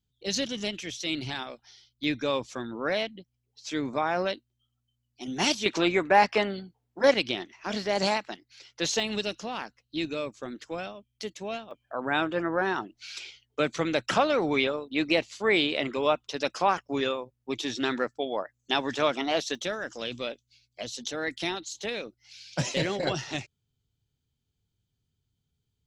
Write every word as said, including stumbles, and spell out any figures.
Isn't it interesting how you go from red through violet and magically you're back in red again? How does that happen? The same with a clock. You go from twelve to twelve, around and around. But from the color wheel, you get free and go up to the clock wheel, which is number four. Now we're talking esoterically, but esoteric counts too. They don't want...